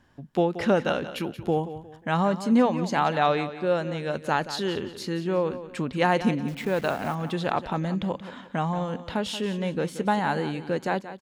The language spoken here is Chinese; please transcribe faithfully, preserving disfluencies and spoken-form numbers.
播客的主播。然后今天我们想要聊一个那个杂志，其实就主题还挺明确的，然后就是 Apartamento， 然后它是那个西班牙的一个家